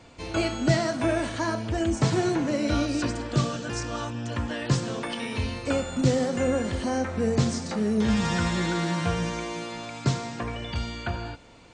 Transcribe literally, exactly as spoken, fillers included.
It never happens to me. Love's just a door that's locked and there's no key. It never happens to me.